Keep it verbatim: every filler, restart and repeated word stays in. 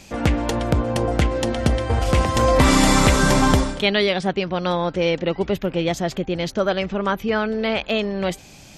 Que no llegas a tiempo, no te preocupes, porque ya sabes que tienes toda la información en nuestra